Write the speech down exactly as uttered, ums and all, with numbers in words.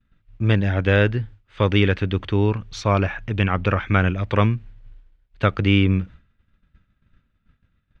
من إعداد فضيلة الدكتور صالح بن عبد الرحمن الأطرم. تقديم